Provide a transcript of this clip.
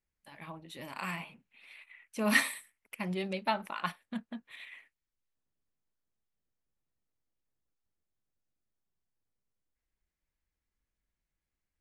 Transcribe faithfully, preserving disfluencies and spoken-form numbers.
然后我就觉得，哎，就感觉没办法。